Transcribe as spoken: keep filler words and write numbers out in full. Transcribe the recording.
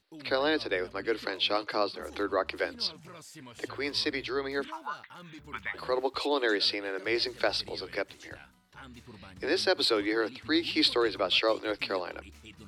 Carolina today with my good friend Sean Cosner at Third Rock Events. The Queen City drew me here. Incredible culinary scene and amazing festivals have kept him here. In this episode, you hear three key stories about Charlotte, North Carolina.